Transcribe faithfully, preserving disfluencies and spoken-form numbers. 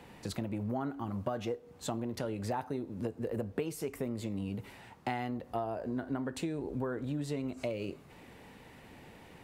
It's going to be one on a budget, so I'm going to tell you exactly the, the, the basic things you need. And uh, n number two, we're using a